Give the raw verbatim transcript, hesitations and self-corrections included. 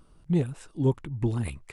Smith looked blank.